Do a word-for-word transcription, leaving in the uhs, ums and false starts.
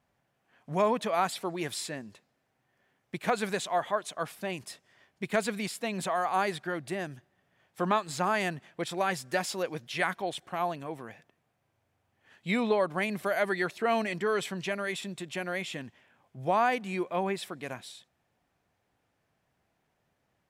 Woe to us, for we have sinned. Because of this, our hearts are faint. Because of these things, our eyes grow dim. For Mount Zion, which lies desolate with jackals prowling over it. You, Lord, reign forever. Your throne endures from generation to generation. Why do you always forget us?